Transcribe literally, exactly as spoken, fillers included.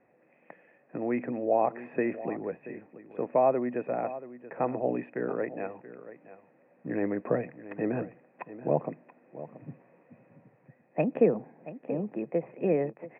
and we can walk safely with you. So, Father, we just ask, come, Holy Spirit, right now. In your name we pray. Amen. Welcome. Welcome. Thank you. Thank you. Thank you. This is